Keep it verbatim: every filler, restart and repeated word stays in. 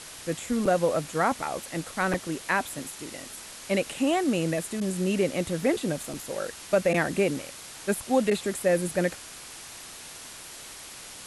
the true level of dropouts and chronically absent students. And it can mean that students need an intervention of some sort, but they aren't getting it. The school district says it's going to